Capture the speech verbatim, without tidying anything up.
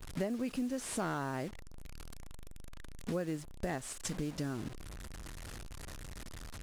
then we can decide what is best to be done.